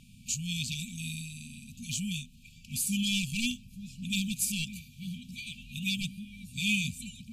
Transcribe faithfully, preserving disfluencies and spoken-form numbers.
شويه تاع شويه والسماء يفري انا هبط الصوت انا هبط اه